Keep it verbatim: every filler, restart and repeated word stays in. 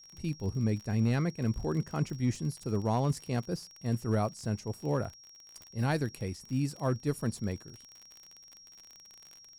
people who make dynamic and important contributions to the Rollins campus and throughout Central Florida. In either case, these are difference makers.